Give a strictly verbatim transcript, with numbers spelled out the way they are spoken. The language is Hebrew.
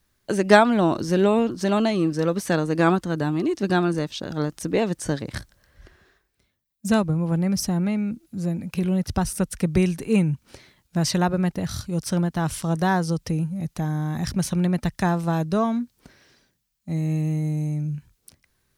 זה גם לא, זה לא, זה לא נעים, זה לא בסדר, זה גם הטרדה מינית, וגם על זה אפשר להצביע וצריך. זהו, במובנים מסוימים, זה כאילו נתפס קצת כבילד אין, והשאלה באמת איך יוצרים את ההפרדה הזאת, את ה... איך מסמנים את הקו האדום,